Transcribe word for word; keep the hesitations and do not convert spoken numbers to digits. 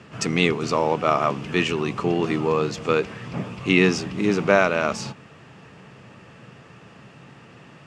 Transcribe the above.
To me, it was all about how visually cool he was, but he is, he is a badass.